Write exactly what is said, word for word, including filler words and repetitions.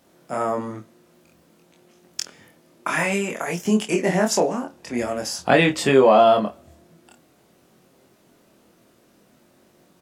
Um, I I think eight and a half's a lot, to be honest. I do too. Um,